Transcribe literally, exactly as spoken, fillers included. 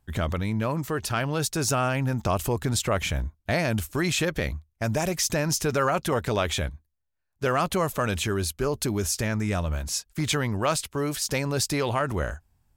company known for timeless design and thoughtful construction and free shipping, and that extends to their outdoor collection. Their outdoor furniture is built to withstand the elements, featuring rust-proof stainless steel hardware.